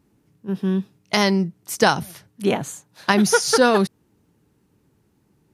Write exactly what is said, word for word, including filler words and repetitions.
mm-hmm. and stuff. Yes. I'm so